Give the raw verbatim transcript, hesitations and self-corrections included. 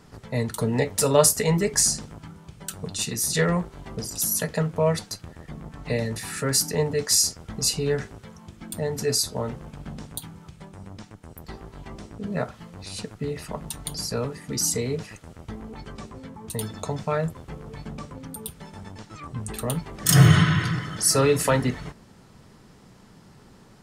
and connect the last index, which is zero, with the second part, and first index is here, and this one. Yeah, should be fine. So if we save and compile and run, so you'll find it